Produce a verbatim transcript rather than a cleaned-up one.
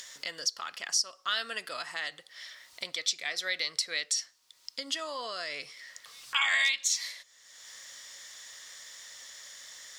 in this podcast. So I'm going to go ahead and get you guys right into it. Enjoy! Alright!